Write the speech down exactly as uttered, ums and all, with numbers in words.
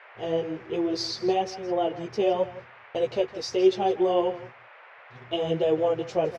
and it was masking a lot of detail, and it kept the stage height low, and I wanted to try to